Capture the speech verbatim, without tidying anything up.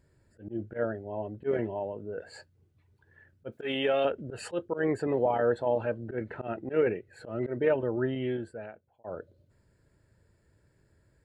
a new bearing while I'm doing all of this. But the, uh, the slip rings and the wires all have good continuity, so I'm going to be able to reuse that part.